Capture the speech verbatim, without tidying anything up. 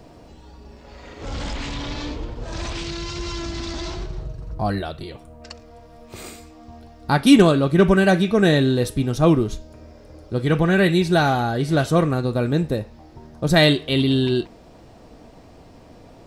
Hola, tío. Aquí no, lo quiero poner aquí con el Spinosaurus. Lo quiero poner en Isla Isla Sorna totalmente. O sea, el, el,